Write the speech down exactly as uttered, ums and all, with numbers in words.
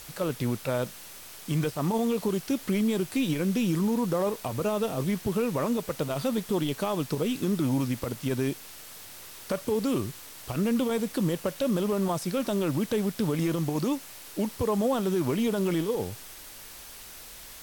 கலட்டிவிட்டார். இந்த சம்பவங்கள் குறித்து பிரீமியருக்கு இரண்டு இருநூறு டாலர் அபராத அறிவிப்புகள் வழங்கப்பட்டதாக விக்டோரிய காவல்துறை இன்று உறுதிப்படுத்தியது. தற்போது பன்னெண்டு வயதுக்கு மேற்பட்ட மெல்பர்ன் வாசிகள் தங்கள் வீட்டை விட்டு வெளியேறும் போது உட்புறமோ அல்லது வெளியிடங்களிலோ